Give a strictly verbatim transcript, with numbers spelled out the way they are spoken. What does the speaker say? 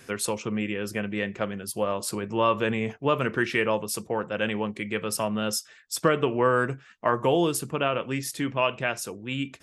Their social media is going to be incoming as well. So we'd love any, love and appreciate all the support that anyone could give us on this. Spread the word. Our goal is to put out at least two podcasts a week.